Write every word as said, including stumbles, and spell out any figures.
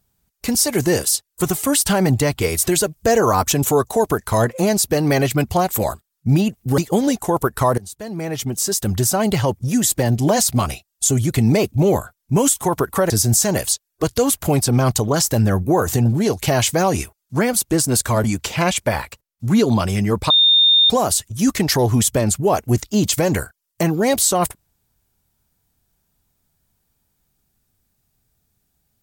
Consider this. For the first time in decades, there's a better option for a corporate card and spend management platform. Meet the only corporate card and spend management system designed to help you spend less money so you can make more. Most corporate credit is incentives, but those points amount to less than their worth in real cash value. Ramps Business Card you cash back, real money in your pocket. Plus, you control who spends what with each vendor. And Ramps soft